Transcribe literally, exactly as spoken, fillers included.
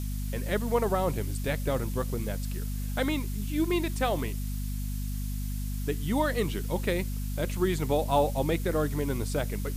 and everyone around him is decked out in Brooklyn Nets gear. I mean, you mean to tell me that you are injured? Okay, that's reasonable. I'll, I'll make that argument in a second. But